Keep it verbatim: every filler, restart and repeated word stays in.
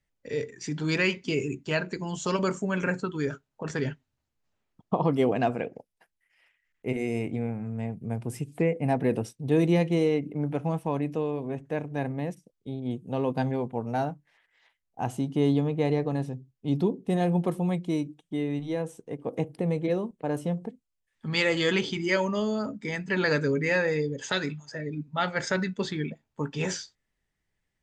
Eh, si tuvierais que quedarte con un solo perfume el resto de tu vida, ¿cuál sería? Oh, qué buena pregunta. Eh, y me, me pusiste en aprietos. Yo diría que mi perfume favorito es Ter de Hermès y no lo cambio por nada. Así que yo me quedaría con ese. ¿Y tú? ¿Tienes algún perfume que, que dirías, "Eh, co- este me quedo para siempre"? Mira, yo elegiría uno que entre en la categoría de versátil, o sea, el más versátil posible, porque es